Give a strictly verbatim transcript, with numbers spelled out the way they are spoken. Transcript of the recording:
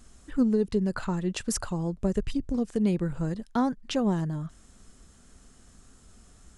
who lived in the cottage was called by the people of the neighborhood Aunt Joanna.